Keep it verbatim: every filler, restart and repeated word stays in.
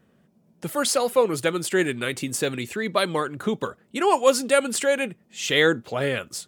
The first cell phone was demonstrated in nineteen seventy-three by Martin Cooper. You know what wasn't demonstrated? Shared plans.